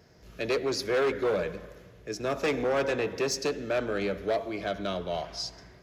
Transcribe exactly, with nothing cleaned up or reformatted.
and it was very good, is nothing more than a distant memory of what we have now lost.